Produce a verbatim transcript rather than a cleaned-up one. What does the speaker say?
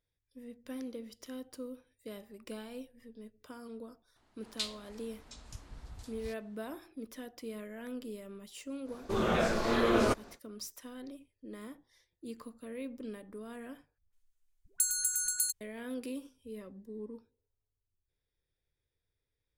Vipande vitatu vya vigae vimepangwa mtawalia. Miraba mitatu ya rangi ya machungwa katika mstari na iko karibu na duara ya rangi ya buluu.